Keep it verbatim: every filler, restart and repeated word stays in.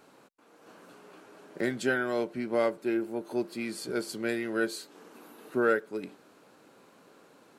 In general, people have difficulties estimating risk correctly.